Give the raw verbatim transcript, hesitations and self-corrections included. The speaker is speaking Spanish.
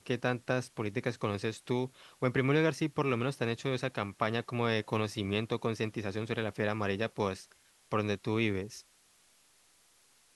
¿Qué tantas políticas conoces tú? O en primer lugar, si por lo menos te han hecho esa campaña como de conocimiento, concientización sobre la fiebre amarilla, pues por donde tú vives.